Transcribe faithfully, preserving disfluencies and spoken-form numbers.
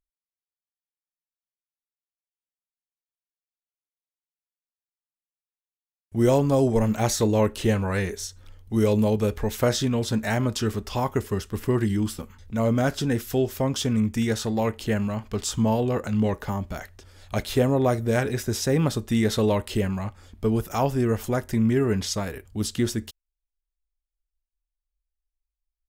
We all know what an S L R camera is. We all know that professionals and amateur photographers prefer to use them. Now imagine a full functioning D S L R camera, but smaller and more compact. A camera like that is the same as a D S L R camera, but without the reflecting mirror inside it, which gives the